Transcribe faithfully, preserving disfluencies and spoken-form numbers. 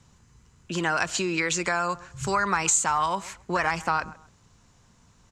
you know, a few years ago for myself, what I thought